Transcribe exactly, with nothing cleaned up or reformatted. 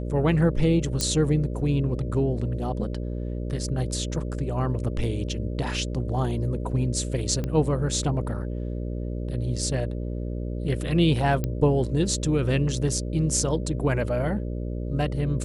For when her page was serving the queen with a golden goblet, this knight struck the arm of the page and dashed the wine in the queen's face and over her stomacher. Then he said, "If any have boldness to avenge this insult to Guinevere, let him